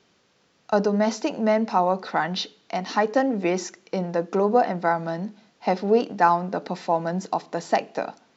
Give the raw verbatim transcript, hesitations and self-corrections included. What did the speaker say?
a domestic manpower crunch and heightened risk in the global environment have weighed down the performance of the sector